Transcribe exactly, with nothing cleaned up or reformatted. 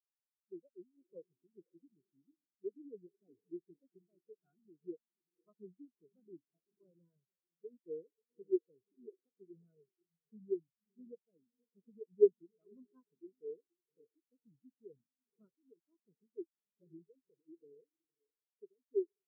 Để đáp ứng nhu cầu phòng chống dịch covid mười chín, đối với người nhập cảnh đi trên các chuyến bay sơ tán người Việt và thành viên của gia đình tại Ukraine, Bộ Y tế thực hiện phải xét nghiệm SARS-xê o vê hai. Tuy nhiên, người nhập cảnh phải thực hiện nghiêm khuyến cáo năm K của Bộ Y tế, tổ chức quá trình di chuyển và các biện pháp phòng chống dịch theo hướng dẫn của Bộ Y tế. Từ đó sự